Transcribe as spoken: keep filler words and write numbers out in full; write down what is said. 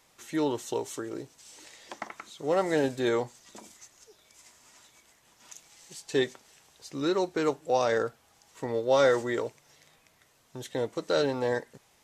fuel to flow freely. So what I'm going to do is take this little bit of wire from a wire wheel. I'm just going to put that in there,